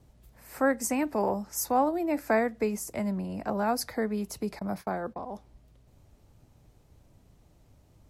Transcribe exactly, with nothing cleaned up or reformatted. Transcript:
For example, swallowing a fire-based enemy allows Kirby to become a fireball.